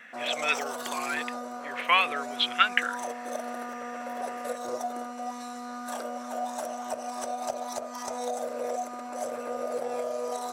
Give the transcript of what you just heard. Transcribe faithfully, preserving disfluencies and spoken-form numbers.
His mother replied, "Your father was a hunter."